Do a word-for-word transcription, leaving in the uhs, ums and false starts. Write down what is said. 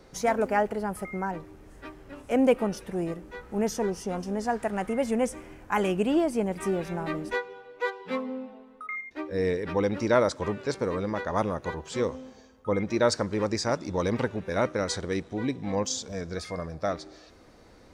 denunciar el que altres han fet mal. Hem de construir unes solucions, unes alternatives i unes alegries i energies noves. Eh, volem tirar als corruptes, però volem acabar amb la corrupció. Volem tirar els que han privatitzat i volem recuperar per al servei públic molts eh, drets fonamentals.